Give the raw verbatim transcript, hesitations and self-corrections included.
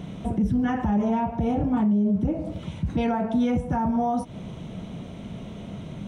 Es una tarea permanente, pero aquí estamos